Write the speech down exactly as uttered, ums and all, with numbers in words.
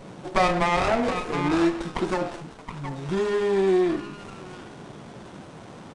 pas mal, mais qui présente des